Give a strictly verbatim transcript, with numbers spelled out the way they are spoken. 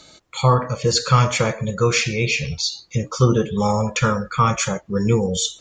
Part of his contract negotiations included long-term contract renewals